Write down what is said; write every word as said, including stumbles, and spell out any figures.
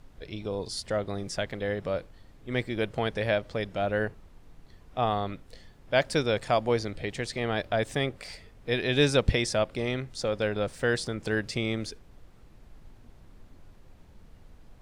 the Eagles struggling secondary, but you make a good point. They have played better. Um, back to the Cowboys and Patriots game, I, I think it, it is a pace-up game, so they're the first and third teams.